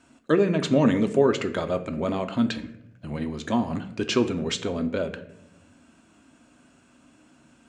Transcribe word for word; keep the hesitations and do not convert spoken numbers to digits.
Early next morning, the forester got up and went out hunting, and when he was gone, the children were still in bed.